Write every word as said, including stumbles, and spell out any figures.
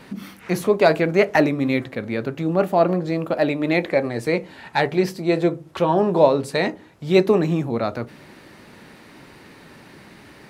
इसको क्या कर दिया, एलिमिनेट कर दिया। तो ट्यूमर फॉर्मिंग जीन को एलिमिनेट करने से एटलीस्ट ये जो क्राउन गॉल्स हैं ये तो नहीं हो रहा था।